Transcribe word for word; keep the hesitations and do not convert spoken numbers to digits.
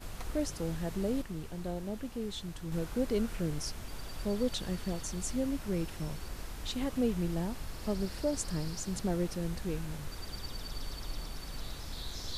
Crystal had laid me under an obligation to her good influence, for which I felt sincerely grateful. She had made me laugh for the first time since my return to England.